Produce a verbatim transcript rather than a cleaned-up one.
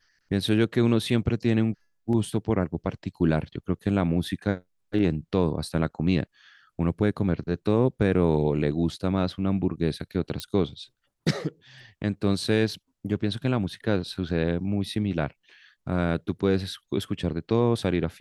Pienso yo que uno siempre tiene un gusto por algo particular. Yo creo que en la música y en todo, hasta en la comida. Uno puede comer de todo, pero le gusta más una hamburguesa que otras cosas. Entonces, yo pienso que en la música sucede muy similar. Ah, tú puedes es- escuchar de todo, salir a